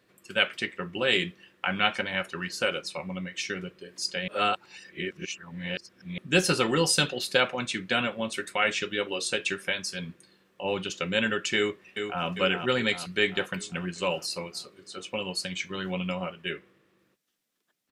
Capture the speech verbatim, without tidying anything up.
to that particular blade, I'm not going to have to reset it, so I'm going to make sure that it's staying. Uh, this is a real simple step. Once you've done it once or twice, you'll be able to set your fence in, oh, just a minute or two, uh, but it really makes a big difference in the results. So it's, it's just one of those things you really want to know how to do.